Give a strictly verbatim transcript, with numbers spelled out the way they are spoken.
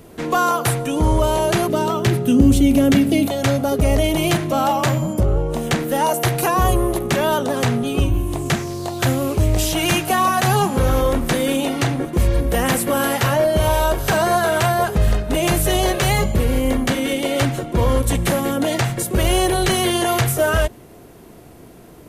Boss do what a boss do. She got me thinking about getting involved. That's the kind of girl I need. Oh, she got her own thing. That's why I love her. Miss Independent. Won't you come and spend a little time?